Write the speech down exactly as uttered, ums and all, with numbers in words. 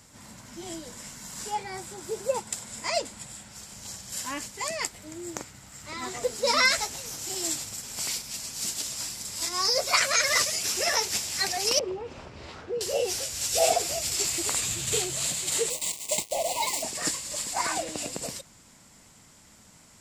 Ay! Aksak! Aksak! Aksak!